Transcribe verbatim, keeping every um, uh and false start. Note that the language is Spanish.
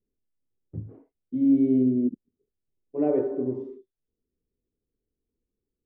Y un avestruz.